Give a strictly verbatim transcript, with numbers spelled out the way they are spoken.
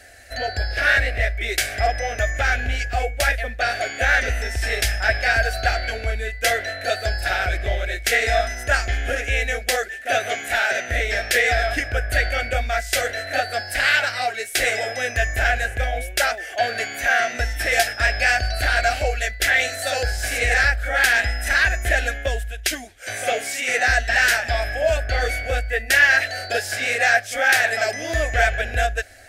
Smoke a pine in that bitch. I wanna find me a wife and buy her diamonds and shit. I gotta stop doing this dirt, cause I'm tired of going to jail. Stop putting in work, cause I'm tired of paying bail. Keep a take under my shirt, cause I'm tired of all this hell. Well, when the time is gonna stop, only time will tell. I got tired of holding pain, so shit I cried. Tired of telling folks the truth, so shit I lied. My fourth verse was denied, but shit I tried. And I would rap another